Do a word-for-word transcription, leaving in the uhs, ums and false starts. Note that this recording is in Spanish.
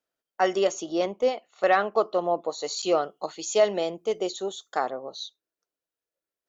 Al día siguiente, Franco tomó posesión oficialmente de sus cargos.